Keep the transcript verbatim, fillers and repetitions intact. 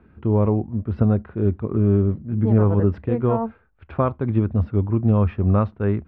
tuaru piosenek Zbigniewa Wodeckiego w czwartek dziewiętnastego grudnia o osiemnastej